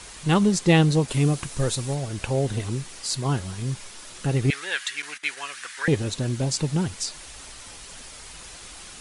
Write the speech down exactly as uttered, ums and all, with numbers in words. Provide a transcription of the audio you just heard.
Now this damsel came up to Percival and told him, smiling, that if he lived he would be one of the bravest and best of knights.